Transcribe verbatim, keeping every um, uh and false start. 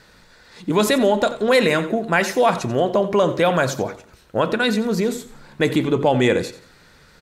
E você monta um elenco mais forte, monta um plantel mais forte. Ontem nós vimos isso na equipe do Palmeiras.